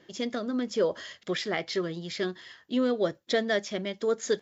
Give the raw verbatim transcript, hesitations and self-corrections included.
以前等那么久不是来质问医生，因为我真的前面多次